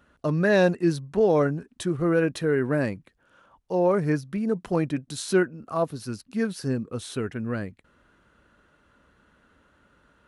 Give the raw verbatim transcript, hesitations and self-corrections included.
a man is born to hereditary rank, or his being appointed to certain offices gives him a certain rank.